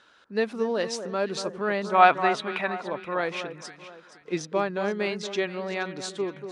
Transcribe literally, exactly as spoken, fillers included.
Nevertheless, the modus operandi of these mechanical operations is by no means generally understood.